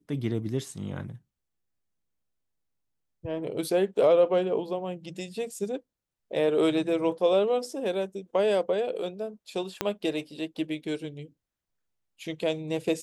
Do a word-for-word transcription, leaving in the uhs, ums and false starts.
da girebilirsin yani. Yani özellikle arabayla o zaman gidecekse de eğer öyle de rotalar varsa herhalde baya baya önden çalışmak gerekecek gibi görünüyor. Çünkü hani nefes